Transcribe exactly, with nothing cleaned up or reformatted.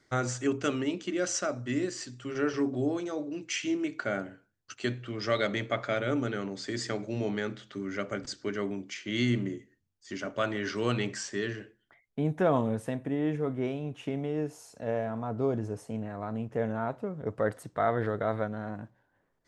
Mas eu também queria saber se tu já jogou em algum time, cara. Porque tu joga bem pra caramba, né? Eu não sei se em algum momento tu já participou de algum time, se já planejou, nem que seja. Então, eu sempre joguei em times é, amadores, assim, né? Lá no internato, eu participava, jogava na,